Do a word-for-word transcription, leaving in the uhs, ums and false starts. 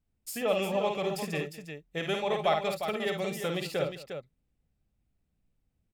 C ଅନୁଭବ କରୁଛି ଯେ ଏବେ ମୋର ପାକସ୍ଥଳୀ ଏବଂ ସେମିଷ୍ଟର